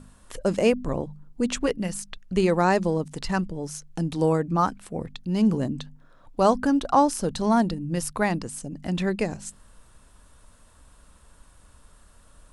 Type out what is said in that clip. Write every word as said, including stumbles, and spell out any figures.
of April, which witnessed the arrival of the Temples and Lord Montfort in England, welcomed also to London Miss Grandison and her guests.